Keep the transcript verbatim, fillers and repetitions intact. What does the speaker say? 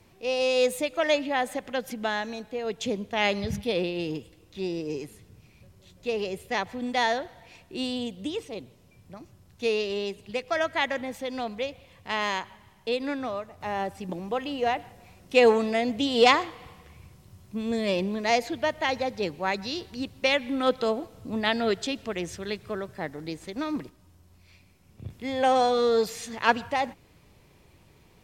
Ese colegio hace aproximadamente ochenta años que, que, que está fundado y dicen, ¿no?, que le colocaron ese nombre a, en honor a Simón Bolívar, que un día en una de sus batallas llegó allí y pernoctó una noche y por eso le colocaron ese nombre. Los habitantes